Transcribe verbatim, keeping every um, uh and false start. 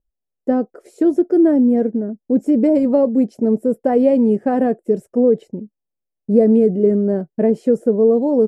Так все закономерно. У тебя и в обычном состоянии характер склочный. Я медленно расчесывала волосы,